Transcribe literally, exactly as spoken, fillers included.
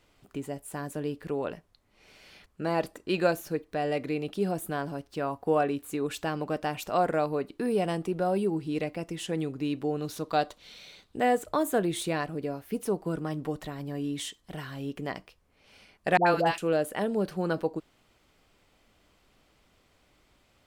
százalékról. Mert igaz, hogy Pellegrini kihasználhatja a koalíciós támogatást arra, hogy ő jelenti be a jó híreket és a nyugdíjbónuszokat, de ez azzal is jár, hogy a Fico kormány botrányai is ráégnek. Ráadásul az elmúlt hónapok